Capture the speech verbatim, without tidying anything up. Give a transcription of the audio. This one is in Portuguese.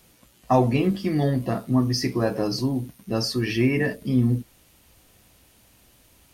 Alguém que monta uma bicicleta azul da sujeira em um